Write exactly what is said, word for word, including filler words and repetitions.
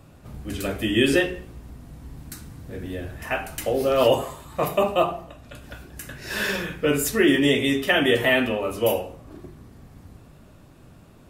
Would you like to use it? Maybe a hat holder or but it's pretty unique. It can be a handle as well.